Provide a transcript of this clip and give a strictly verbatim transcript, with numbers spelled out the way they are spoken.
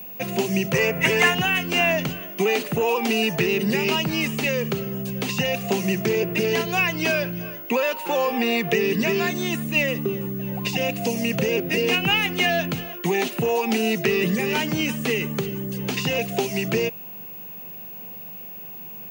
For me, baby. Twerk for me, baby. Shake for me, baby. Twerk for me, baby. Shake for me, baby. Twerk for me, baby. Shake for me, baby.